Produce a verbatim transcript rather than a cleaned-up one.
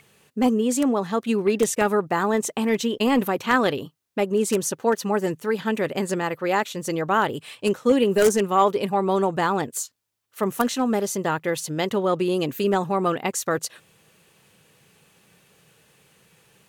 Magnesium will help you rediscover balance, energy, and vitality. Magnesium supports more than three hundred enzymatic reactions in your body, including those involved in hormonal balance. From functional medicine doctors to mental well-being and female hormone experts,